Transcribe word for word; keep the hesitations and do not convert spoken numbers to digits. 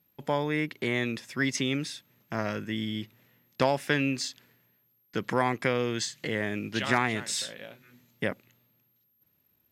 Football League and three teams, uh, the Dolphins, the Broncos, and the Giants. Giants. Giants right, yeah. Yep.